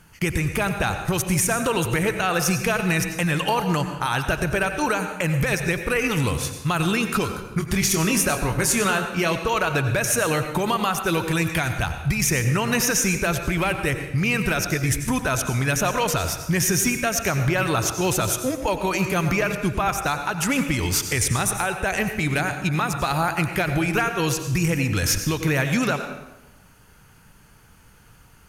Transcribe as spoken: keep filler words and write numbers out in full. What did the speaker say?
que te encanta rostizando los vegetales y carnes en el horno a alta temperatura en vez de freírlos. Marlene Cook, nutricionista profesional y autora del bestseller Coma Más de lo que le encanta, dice: no necesitas privarte mientras que disfrutas comidas sabrosas. Necesitas cambiar las cosas un poco y cambiar tu pasta a Dreamfields. Es más alta en fibra y más baja en carbohidratos digeribles, lo que le ayuda